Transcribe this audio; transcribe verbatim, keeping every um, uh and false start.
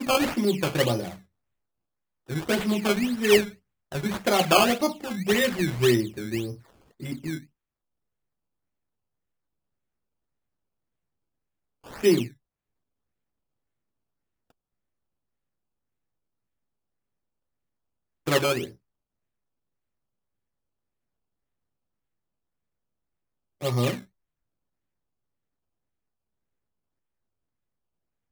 precisava desse mundo para trabalhar. A gente está nesse mundo para viver. A gente trabalha para poder viver, entendeu? E, e... Sim. Trabalhei. Aham.